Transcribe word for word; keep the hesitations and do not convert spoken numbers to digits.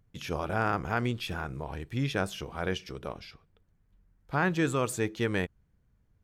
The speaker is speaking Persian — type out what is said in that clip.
بیچاره هم همین چند ماه پیش از شوهرش جدا شد. پنج هزار سکه